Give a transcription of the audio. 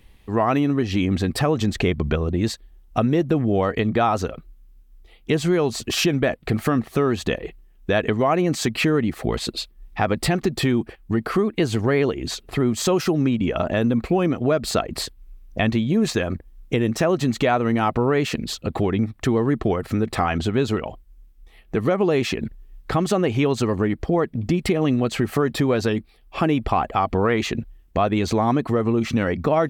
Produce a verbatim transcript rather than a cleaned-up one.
Iranian regime's intelligence capabilities amid the war in Gaza. Israel's Shin Bet confirmed Thursday that Iranian security forces have attempted to recruit Israelis through social media and employment websites and to use them in intelligence gathering operations, according to a report from the Times of Israel. The revelation comes on the heels of a report detailing what's referred to as a honeypot operation by the Islamic Revolutionary Guard